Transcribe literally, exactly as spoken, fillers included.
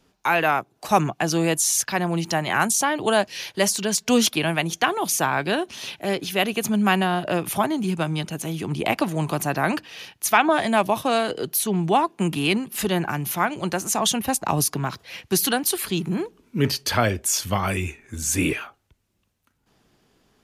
Alter, komm, also jetzt kann ja wohl nicht dein Ernst sein, oder lässt du das durchgehen? Und wenn ich dann noch sage, äh, ich werde jetzt mit meiner äh, Freundin, die hier bei mir tatsächlich um die Ecke wohnt, Gott sei Dank, zweimal in der Woche zum Walken gehen für den Anfang, und das ist auch schon fest ausgemacht. Bist du dann zufrieden? Mit Teil zwei sehr.